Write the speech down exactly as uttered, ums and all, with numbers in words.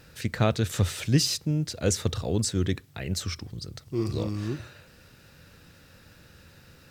Zertifikate verpflichtend als vertrauenswürdig einzustufen sind. Mhm. So.